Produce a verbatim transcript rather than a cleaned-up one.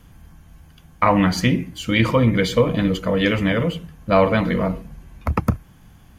Aun así, su hijo ingresó en los Caballeros Negros, la orden rival.